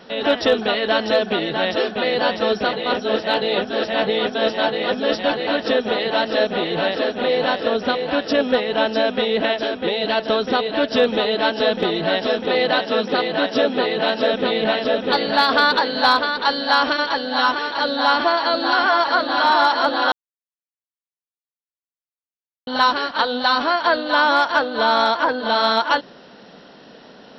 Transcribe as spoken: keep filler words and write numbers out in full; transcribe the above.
कुछ मेरा नबी है, मेरा तो सब शरीफ शरीफ शरीफ कुछ मेरा नबी है, मेरा तो सब कुछ मेरा नबी है, मेरा तो सब कुछ मेरा नबी है, मेरा तो सब कुछ मेरा नबी है। अल्लाह अल्लाह अल्लाह अल्लाह अल्लाह अल्लाह अल्लाह अल्लाह अल्लाह अल्लाह अल्लाह अल्लाह